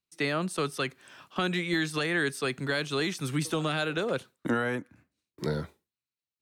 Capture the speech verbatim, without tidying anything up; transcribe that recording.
down. So it's like one hundred years later, it's like, congratulations, we still know how to do it. Right. Yeah.